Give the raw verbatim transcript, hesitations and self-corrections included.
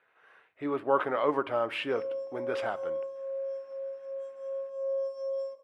He was working an overtime shift when this happened.